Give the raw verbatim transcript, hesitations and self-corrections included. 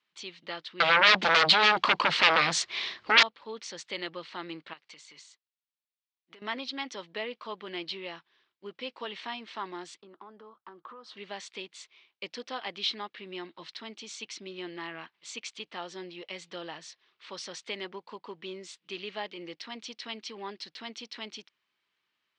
that will reward the Nigerian cocoa farmers who uphold sustainable farming practices. The management of Berry Kobo Nigeria will pay qualifying farmers in Ondo and Cross River states a total additional premium of twenty-six million naira, sixty thousand U S dollars, for sustainable cocoa beans delivered in the twenty twenty-one to twenty twenty-two